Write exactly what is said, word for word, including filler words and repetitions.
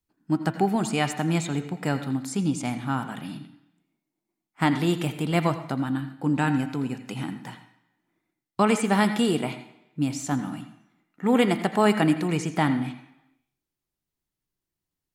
mutta puvun sijasta mies oli pukeutunut siniseen haalariin. Hän liikehti levottomana, kun Danja tuijotti häntä. Olisi vähän kiire, mies sanoi. Luulin, että poikani tulisi tänne.